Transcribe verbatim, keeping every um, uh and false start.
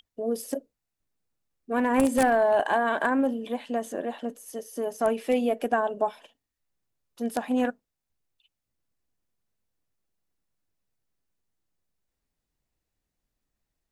والص- وانا عايزة أ- اعمل رحلة رحلة س- س- صيفية كده على البحر. تنصحيني أروح؟